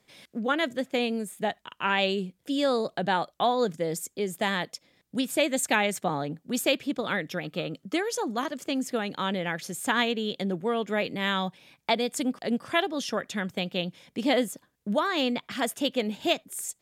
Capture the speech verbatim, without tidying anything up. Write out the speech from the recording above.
One of the things that I feel about all of this is that we say the sky is falling. We say people aren't drinking. There's a lot of things going on in our society, in the world right now, and it's inc- incredible short-term thinking because wine has taken hits